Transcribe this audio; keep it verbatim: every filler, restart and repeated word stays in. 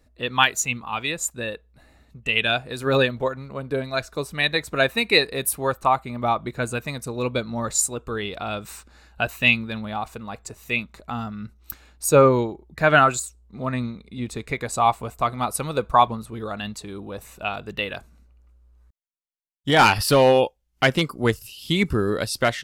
it might seem obvious that data is really important when doing lexical semantics, but I think it, it's worth talking about because I think it's a little bit more slippery of a thing than we often like to think. Um, so, Kevin, I was just wanting you to kick us off with talking about some of the problems we run into with uh, the data. Yeah, so I think with Hebrew especially,